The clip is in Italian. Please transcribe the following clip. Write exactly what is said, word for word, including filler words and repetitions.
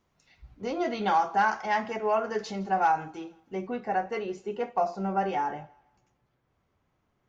Degno di nota è anche il ruolo del centravanti, le cui caratteristiche possono variare.